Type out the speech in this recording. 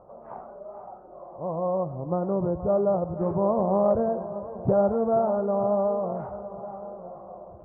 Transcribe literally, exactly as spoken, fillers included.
آه منو به طلب دوباره کربلا